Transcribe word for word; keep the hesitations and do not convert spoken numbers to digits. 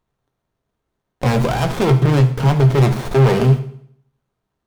Uh, well, actually, a pretty complicated story.